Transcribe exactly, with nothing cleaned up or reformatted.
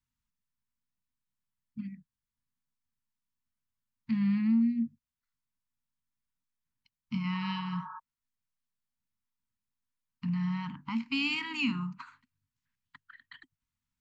Hmm. Hmm, ya, benar. I feel you.